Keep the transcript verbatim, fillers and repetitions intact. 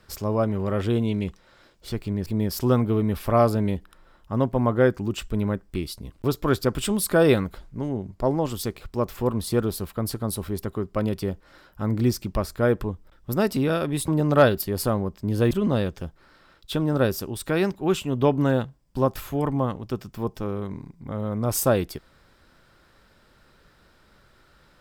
словами, выражениями, всякими такими сленговыми фразами. Оно помогает лучше понимать песни. Вы спросите, а почему Skyeng? Ну, полно же всяких платформ, сервисов. В конце концов, есть такое понятие английский по скайпу. Вы знаете, я объясню, мне нравится. Я сам вот не зайду на это. Чем мне нравится? У Skyeng очень удобная платформа вот этот вот э, э, на сайте.